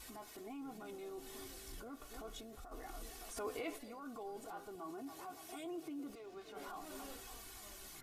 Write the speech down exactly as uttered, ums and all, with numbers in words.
That's the name of my new group coaching program. So if your goals at the moment have anything to do with your health,